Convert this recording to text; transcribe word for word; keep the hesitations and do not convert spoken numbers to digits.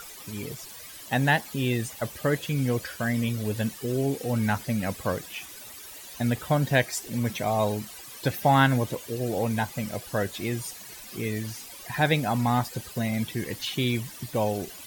years, and that is approaching your training with an all or nothing approach. And the context in which I'll define what the all or nothing approach is, is having a master plan to achieve goal